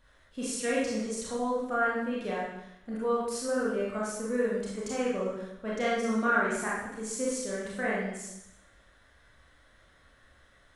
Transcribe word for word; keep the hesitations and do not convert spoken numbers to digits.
He straightened his tall, fine figure and walked slowly across the room to the table where Denzil Murray sat with his sister and friends.